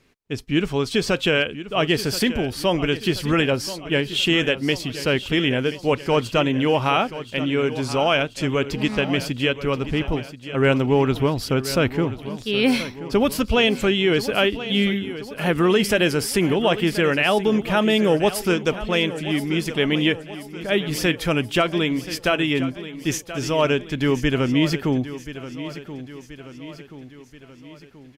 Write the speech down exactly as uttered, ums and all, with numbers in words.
It's beautiful. It's just such a, I guess, a simple a, song, but it just really does song, you know, share that message so clearly. You know, that what God's done in your heart and your desire to uh, to get that message out to other people around the world as well. So it's so cool. Thank you. So what's the plan for you? Is uh, you have released that as a single? Like, is there an album coming, or what's the, the plan for you musically? I mean, you you said kind of juggling study and this desire to, to do a bit of a musical.